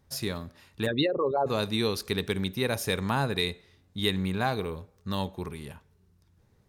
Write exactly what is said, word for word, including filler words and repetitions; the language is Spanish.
le había rogado a Dios que le permitiera ser madre y el milagro no ocurría.